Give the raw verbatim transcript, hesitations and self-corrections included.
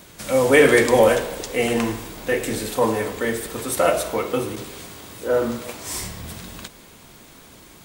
Uh, we had a red light, and that gives us time to have a breath because the start's quite busy. Um,